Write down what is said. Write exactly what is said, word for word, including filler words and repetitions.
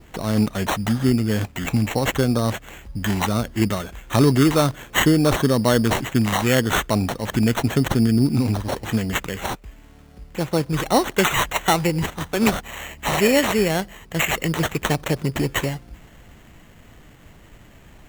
ein als diejenige, die ich nun vorstellen darf, Gesa Eberl. Hallo Gesa, schön, dass du dabei bist. Ich bin sehr gespannt auf die nächsten fünfzehn Minuten unseres offenen Gesprächs. Ja, freut mich auch, dass ich da bin. Ich freue mich sehr, sehr, dass es endlich geklappt hat mit dir, Pierre.